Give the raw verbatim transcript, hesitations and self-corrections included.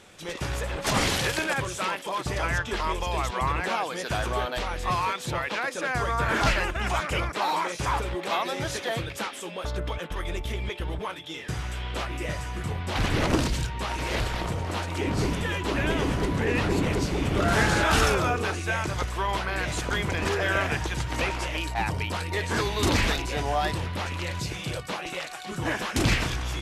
Isn't that Santos' entire combo ironic? How is it ironic? Oh, I'm sorry. Did I say ironic? Fucking awesome! Common mistake. From the top so much the button breaking they can't make it rewind again. Body that, we gon' body that. Body that, we gon' body that. There's something about the sound of a grown man screaming in terror that just makes me happy. It's the little things in life.